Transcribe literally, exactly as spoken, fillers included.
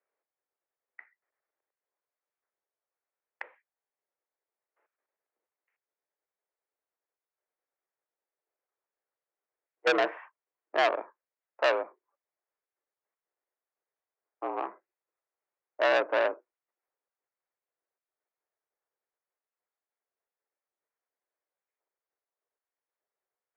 Yemez. Yani, tabii. Hı hı. Evet, evet.